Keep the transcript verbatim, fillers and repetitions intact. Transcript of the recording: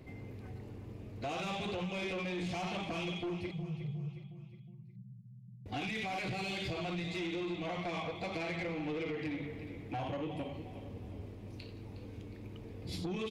దాదాపు తొంభై తొమ్మిది శాతం పనులు పూర్తి అన్ని పాఠశాలలకు సంబంధించి ఈరోజు మరొక కొత్త కార్యక్రమం మొదలుపెట్టింది మా ప్రభుత్వం. స్కూల్